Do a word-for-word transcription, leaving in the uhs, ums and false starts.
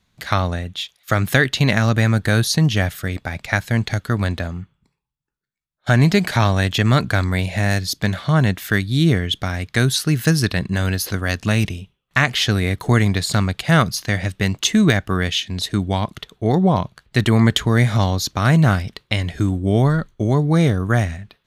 College, from thirteen Alabama Ghosts and Jeffrey by Catherine Tucker Wyndham. Huntington College in Montgomery has been haunted for years by a ghostly visitant known as the Red Lady. Actually, according to some accounts, there have been two apparitions who walked or walk the dormitory halls by night and who wore or wear red.